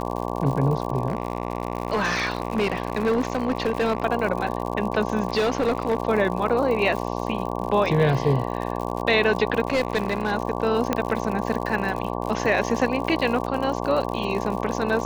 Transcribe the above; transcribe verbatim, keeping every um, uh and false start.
en plena oscuridad. Wow, mira, me gusta mucho el tema paranormal. Entonces yo solo como por el morbo diría sí, voy. Sí, mira, sí. Pero yo creo que depende más que todo si la persona es cercana a mí. O sea, si es alguien que yo no conozco y son personas